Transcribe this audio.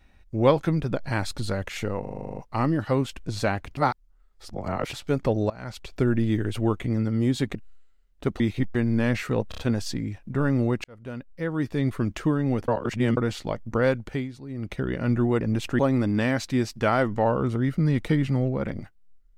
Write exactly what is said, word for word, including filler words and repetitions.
Welcome to the Ask Zach Show. I'm your host, Zach. I've spent the last thirty years working in the music to be here in Nashville, Tennessee, during which I've done everything from touring with artists like Brad Paisley and Carrie Underwood, and playing the nastiest dive bars or even the occasional wedding.